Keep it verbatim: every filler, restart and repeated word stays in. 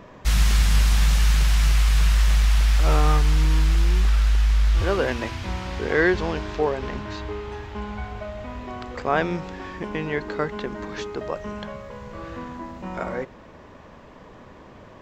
Um, another ending. There is only four endings. Climb in your cart and push the button. Alright.